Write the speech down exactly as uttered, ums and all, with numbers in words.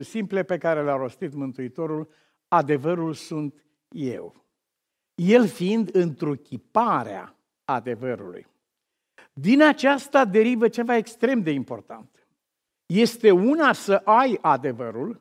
simple pe care le-a rostit Mântuitorul, adevărul sunt eu. El fiind întruchiparea adevărului. Din aceasta derivă ceva extrem de important. Este una să ai adevărul